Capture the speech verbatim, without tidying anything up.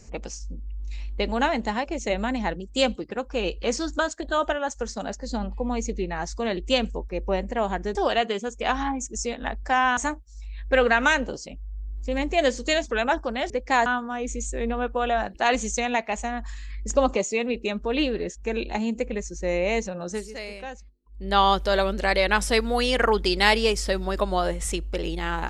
que pues tengo una ventaja que sé manejar mi tiempo y creo que eso es más que todo para las personas que son como disciplinadas con el tiempo, que pueden trabajar desde horas de esas que, ay, es que estoy en la casa programándose. ¿Sí me entiendes? Tú tienes problemas con eso de cama y si estoy, no me puedo levantar y si estoy en la casa es como que estoy en mi tiempo libre. Es que hay gente que le sucede eso, no sé si sí. es tu caso. No, todo lo contrario, no, soy muy rutinaria y soy muy como disciplinada.